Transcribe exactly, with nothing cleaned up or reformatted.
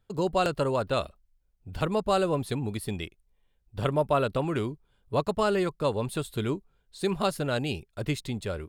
రాజగోపాల తరువాత ధర్మపాల వంశం ముగిసింది, ధర్మపాల తమ్ముడు వకపాల యొక్క వంశస్థులు సింహాసనాన్ని అధిష్ఠించారు.